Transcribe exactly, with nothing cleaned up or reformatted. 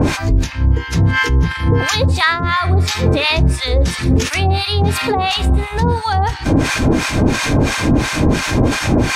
Wish I was in Texas, prettiest place in the world.